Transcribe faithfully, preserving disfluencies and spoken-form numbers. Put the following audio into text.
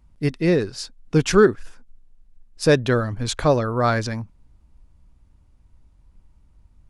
"It is the truth," said Durham, his color rising.